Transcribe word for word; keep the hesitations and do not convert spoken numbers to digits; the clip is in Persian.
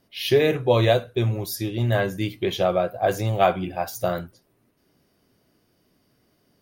شعر باید به موسیقی نزدیک بشود از این قبیل هستند.